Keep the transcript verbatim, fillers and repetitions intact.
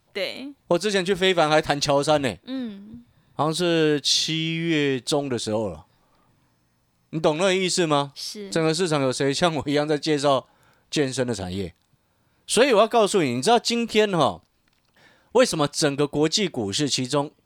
对，我之前去非凡还谈乔山呢，嗯，好像是七月中的时候了。你懂那个意思吗？是，整个市场有谁像我一样在介绍健身的产业？所以我要告诉你，你知道今天哈、哦，为什么整个国际股市其中